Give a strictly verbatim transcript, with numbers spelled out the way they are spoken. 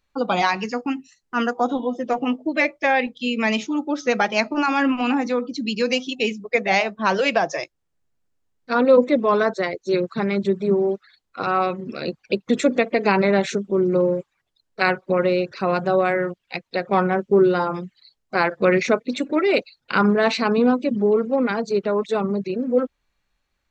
ভালো পারে। আগে যখন আমরা কথা বলছি তখন খুব একটা আর কি মানে শুরু করছে, বাট এখন আমার মনে হয় যে ওর কিছু ভিডিও দেখি ফেসবুকে দেয়, ভালোই বাজায়। তাহলে ওকে বলা যায় যে ওখানে যদি ও আহ একটু ছোট্ট একটা গানের আসর করলো, তারপরে খাওয়া দাওয়ার একটা কর্নার করলাম, তারপরে সবকিছু করে আমরা শামিমাকে বলবো না যে এটা ওর জন্মদিন, বলবো